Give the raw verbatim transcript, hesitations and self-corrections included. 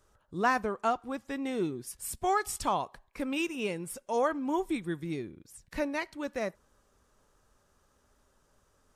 Lather up with the news, sports talk, comedians, or movie reviews. Connect with that